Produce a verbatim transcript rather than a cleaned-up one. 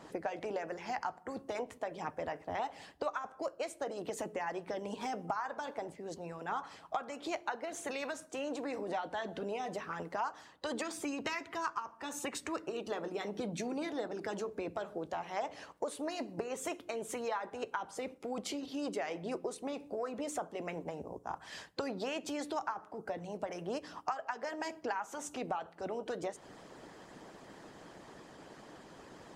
Difficulty level है up to tenth तक यहाँ पे रख रहा है। तो आपको इस तरीके से तैयारी करनी है, बार बार कंफ्यूज नहीं होना। और देखिए अगर सिलेबस चेंज भी हो जाता है दुनिया जहान का, तो जो सीटेट का आपका सिक्स टू एट लेवल यानी कि जूनियर लेवल का जो पेपर होता है उसमें बेसिक एनसीईआरटी आपसे पूछी ही जाएगी, उसमें कोई भी सप्लीमेंट नहीं होगा। तो ये चीज तो आपको करनी पड़ेगी। और अगर मैं क्लासेस की बात करूं तो जैसे